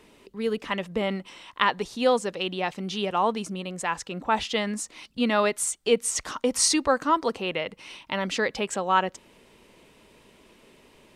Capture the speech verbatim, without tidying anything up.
really kind of been at the heels of A D F and G at all these meetings asking questions. You know, it's it's it's super complicated, and I'm sure it takes a lot of time.